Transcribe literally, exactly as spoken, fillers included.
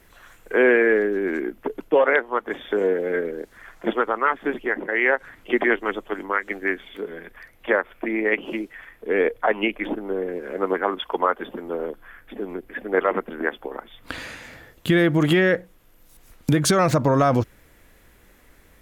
ε, το ρεύμα της, ε, της μετανάστευσης και η Αχαΐα, κυρίως μέσα από το λιμάνι της, ε, και αυτή έχει ε, ανήκει στην, ε, ένα μεγάλο της κομμάτι στην, ε, στην, στην Ελλάδα της Διασποράς. Κύριε Υπουργέ, δεν ξέρω αν θα προλάβω